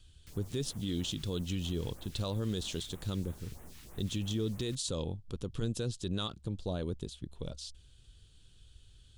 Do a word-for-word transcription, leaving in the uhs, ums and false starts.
With this view, she told Jiujiu to tell her mistress to come to her, and Jiujiu did so, but the princess did not comply with this request.